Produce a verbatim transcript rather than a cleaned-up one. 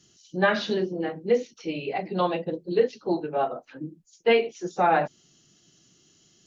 nationalism and ethnicity, economic and political development, state society,